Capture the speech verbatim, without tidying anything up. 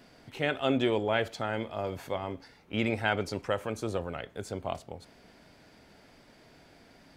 You can't undo a lifetime of um, eating habits and preferences overnight. It's impossible.